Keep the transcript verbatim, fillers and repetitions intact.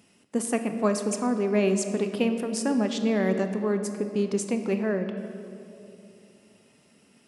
The second voice was hardly raised, but it came from so much nearer that the words could be distinctly heard.